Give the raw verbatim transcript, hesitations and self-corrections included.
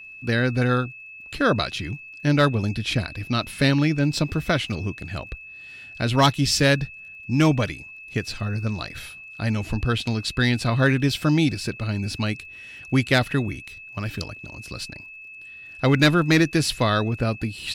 there that are care about you and are willing to chat. If not family, then some professional who can help. As Rocky said, nobody hits harder than life. I know from personal experience how hard it is for me to sit behind this mic week after week when I feel like no one's listening. I would never have made it this far without the